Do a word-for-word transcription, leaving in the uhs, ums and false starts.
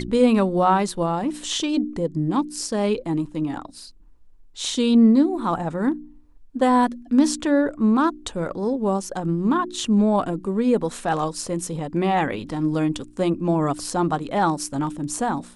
Being a wise wife, she did not say anything else. She knew, however, that Mister Mud Turtle was a much more agreeable fellow since he had married and learned to think more of somebody else than of himself.